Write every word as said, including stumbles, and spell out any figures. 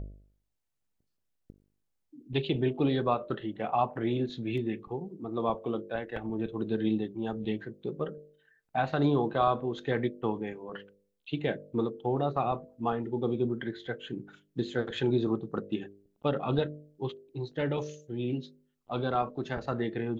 देखिए बिल्कुल ये बात तो ठीक है, आप रील्स भी देखो, मतलब आपको लगता है कि हम मुझे थोड़ी देर रील देखनी है, आप देख सकते हो, पर ऐसा नहीं हो कि आप उसके एडिक्ट हो गए हो। और ठीक है, मतलब थोड़ा सा आप माइंड को कभी कभी डिस्ट्रैक्शन डिस्ट्रैक्शन की जरूरत पड़ती है। पर अगर उस इंस्टेड ऑफ रील्स, अगर आप कुछ ऐसा देख रहे हो